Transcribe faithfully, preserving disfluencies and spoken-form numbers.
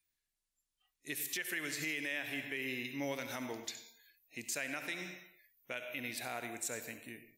If Geoffrey was here now, he'd be more than humbled. He'd say nothing, but in his heart he would say thank you.